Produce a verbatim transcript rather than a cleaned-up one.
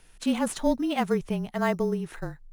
She has told me everything and I believe her.